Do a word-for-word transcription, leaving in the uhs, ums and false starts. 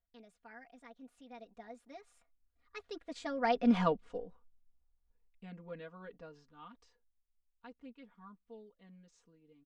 And as far as I can see that it does this, I think the show right and helpful. And whenever it does not, I think it harmful and misleading.